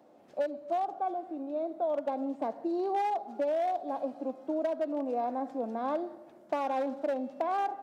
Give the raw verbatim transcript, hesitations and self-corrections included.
el fortalecimiento organizativo de la estructura de la Unidad Nacional para enfrentar